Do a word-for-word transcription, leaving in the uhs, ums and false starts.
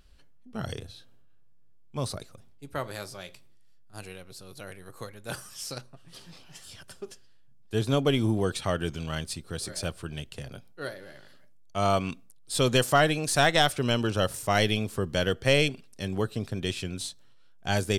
He probably is. Most likely. He probably has like one hundred episodes already recorded, though. So there's nobody who works harder than Ryan Seacrest right. except for Nick Cannon. Right, right, right. right. Um, so they're fighting. SAG-AFTRA members are fighting for better pay and working conditions as they